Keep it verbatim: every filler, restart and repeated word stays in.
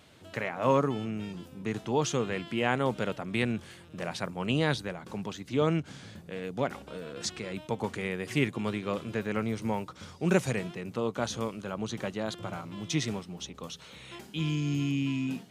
creador, un virtuoso del piano, pero también de las armonías, de la composición. Eh, bueno, eh, es que hay poco que decir, como digo, de Thelonious Monk. Un referente, en todo caso, de la música jazz para muchísimos músicos. Y